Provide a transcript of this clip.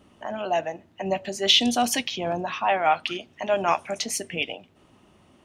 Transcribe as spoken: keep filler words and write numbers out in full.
and eleven, and their positions are secure in the hierarchy and are not participating.